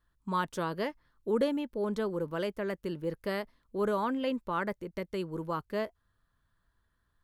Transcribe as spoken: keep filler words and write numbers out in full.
மாற்றாக, உடெமி போன்ற ஒரு வலைத்தளத்தில் விற்க ஒரு ஆன்லைன் பாடத்திட்டத்தை உருவாக்க.